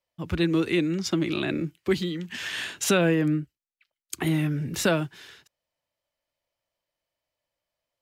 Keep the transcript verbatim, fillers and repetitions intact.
og på den måde ende som en eller anden bohem. Så, øhm, øhm, så